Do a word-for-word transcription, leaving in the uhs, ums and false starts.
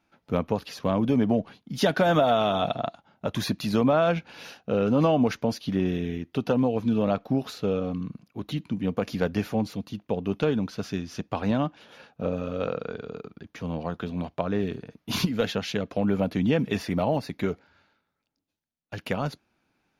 peu importe qu'il soit un ou deux, mais bon, il tient quand même à, à tous ces petits hommages. Euh, non, non, moi je pense qu'il est totalement revenu dans la course euh, au titre. N'oublions pas qu'il va défendre son titre Porte d'Auteuil, donc ça c'est, c'est pas rien. Euh, et puis on aura l'occasion d'en reparler. Il va chercher à prendre le vingt et unième, et c'est marrant, c'est que Alcaraz